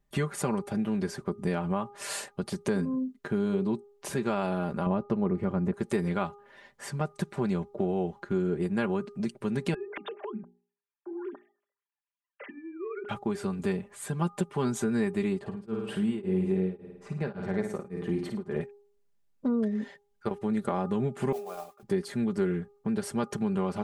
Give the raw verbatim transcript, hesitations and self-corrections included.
기억상으로 단종됐을 건데 아마 어쨌든 음, 그 노트가 나왔던 걸로 기억하는데 그때 내가 스마트폰이었고 그 옛날 뭐, 느, 뭐 느낌 갖고 있었는데 스마트폰 쓰는 애들이 점점 주위에 이제 생겨나기 시작했어. 내 주위 친구들에. 음. 그래서 보니까 아, 너무 부러운 거야. 그때 친구들 혼자 스마트폰 들어가서